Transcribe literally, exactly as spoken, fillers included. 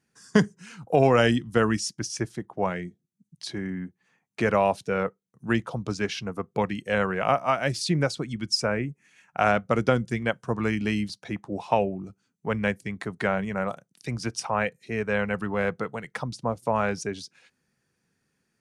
or a very specific way to get after recomposition of a body area. I, I assume that's what you would say, uh, but I don't think that probably leaves people whole when they think of going, you know, like, things are tight here, there, and everywhere. But when it comes to my thighs, there's just